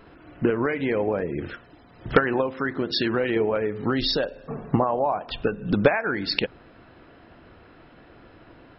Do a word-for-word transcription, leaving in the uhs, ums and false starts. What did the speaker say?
the radio wave, very low frequency radio wave, reset my watch, but the batteries kept